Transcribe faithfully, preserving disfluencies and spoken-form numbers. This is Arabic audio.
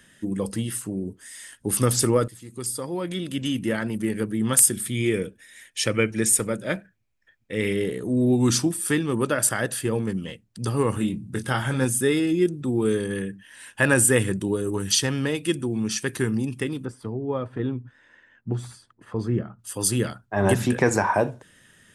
ولطيف و... وفي نفس الوقت فيه قصة. هو جيل جديد يعني بي- بيمثل فيه شباب لسه بادئة. إيه، وشوف فيلم بضع ساعات في يوم ما، ده رهيب، بتاع هنا الزاهد وهنا الزاهد و- وهشام ماجد ومش فاكر مين تاني، بس هو فيلم، بص، فظيع فظيع انا في جدا. كذا حد